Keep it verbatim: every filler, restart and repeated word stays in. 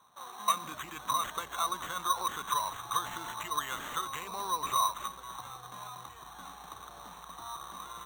Undefeated prospect Alexander Ositrov versus furious Sergey Morozov.